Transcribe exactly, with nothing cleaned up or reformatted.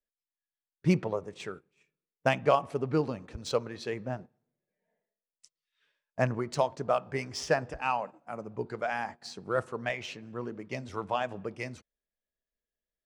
People of the church. Thank God for the building. Can somebody say amen? And we talked about being sent out, out of the book of Acts. Reformation really begins, revival begins